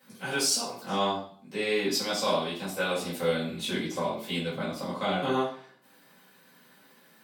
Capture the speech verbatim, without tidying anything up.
Är det sant? Ja, det är som jag sa, vi kan ställa oss inför en tjugotal fiender på en och samma skärm. Uh-huh.